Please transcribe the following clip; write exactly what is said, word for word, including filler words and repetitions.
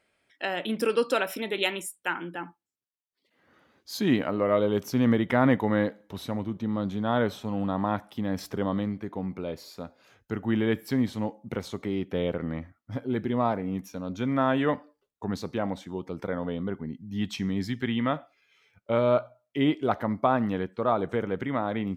eh, introdotto alla fine degli anni settanta. Sì, allora le elezioni americane, come possiamo tutti immaginare, sono una macchina estremamente complessa, per cui le elezioni sono pressoché eterne. Le primarie iniziano a gennaio, come sappiamo si vota il tre novembre, quindi dieci mesi prima, uh, e la campagna elettorale per le primarie